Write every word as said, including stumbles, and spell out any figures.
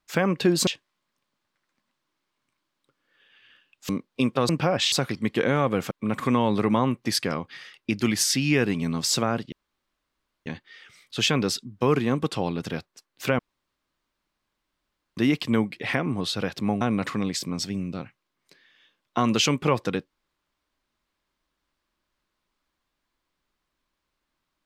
fem tusen inte har en pers särskilt mycket över för nationalromantiska och idoliseringen av Sverige, så kändes början på talet rätt främmande. Det gick nog hem hos rätt många nationalismens vindar. Andersson pratade